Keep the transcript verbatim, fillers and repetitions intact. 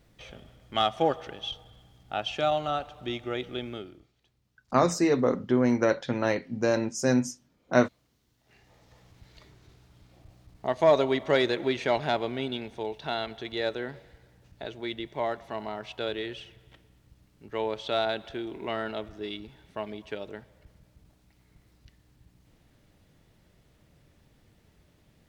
my fortress, I shall not be greatly moved. I'll see about doing that tonight, then, since I've... Our Father, we pray that we shall have a meaningful time together as we depart from our studies and draw aside to learn of Thee from each other.